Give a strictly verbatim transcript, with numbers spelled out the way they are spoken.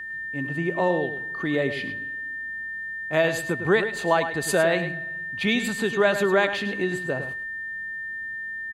into the old creation. As the Brits like to say, Jesus' resurrection is the